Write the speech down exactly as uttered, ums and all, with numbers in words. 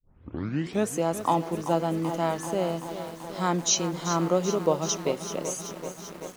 کسی از آمپول زدن میترسه همچین همراهی رو باهاش بفرست.